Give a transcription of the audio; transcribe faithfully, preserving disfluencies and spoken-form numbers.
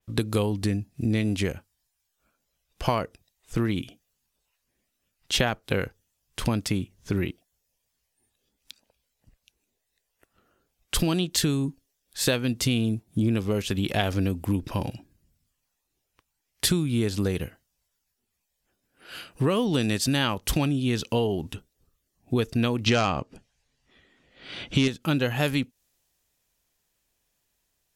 The Golden Ninja, Part three, Chapter twenty-three. twenty-two seventeen University Avenue Group Home. Two years later. Roland is now twenty years old, with no job. He is under heavy